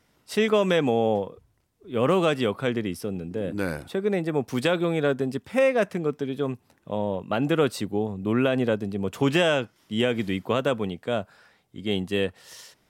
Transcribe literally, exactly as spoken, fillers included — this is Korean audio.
실검에 뭐 여러 가지 역할들이 있었는데 네. 최근에 이제 뭐 부작용이라든지 폐해 같은 것들이 좀 어, 만들어지고 논란이라든지 뭐 조작 이야기도 있고 하다 보니까 이게 이제